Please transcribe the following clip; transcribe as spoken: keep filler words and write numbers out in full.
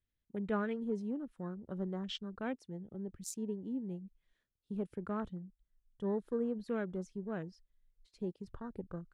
When donning his uniform of a National Guardsman on the preceding evening, he had forgotten, dolefully absorbed as he was, to take his pocketbook.